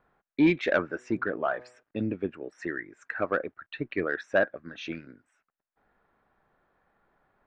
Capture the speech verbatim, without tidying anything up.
Each of the Secret Life's individual series cover a particular set of machines.